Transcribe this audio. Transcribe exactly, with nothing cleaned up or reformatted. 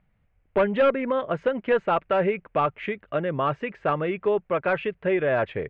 પંજાબીમાં અસંખ્ય સાપ્તાહિક, પાક્ષિક અને માસિક સામયિકો પ્રકાશિત થઈ રહ્યા છે.